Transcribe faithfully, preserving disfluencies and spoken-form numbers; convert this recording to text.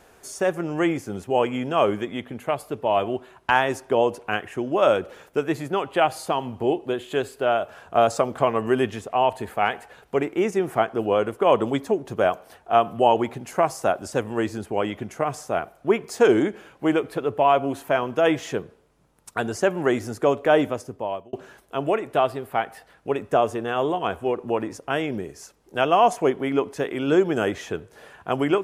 Seven reasons why you know that you can trust the Bible as God's actual word. That this is not just some book that's just uh, uh, some kind of religious artifact, but it is in fact the word of God. And we talked about um, why we can trust that, the seven reasons why you can trust that. Week two, we looked at the Bible's foundation and the seven reasons God gave us the Bible and what it does, in fact, what it does in our life, what, what its aim is. Now, last week we looked at illumination, and we looked